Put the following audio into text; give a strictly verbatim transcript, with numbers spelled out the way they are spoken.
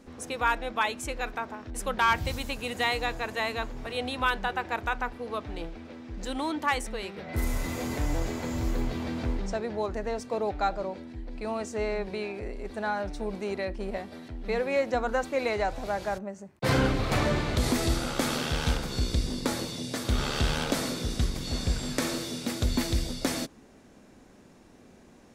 उसके बाद में बाइक से करता था। इसको डांटते भी थे, गिर जाएगा कर जाएगा, पर ये नहीं मानता था, करता था खूब। अपने जुनून था इसको एक। सभी बोलते थे उसको रोका करो, क्यों इसे भी इतना छूट दी रखी है, फिर भी ये जबरदस्ती ले जाता था घर में से।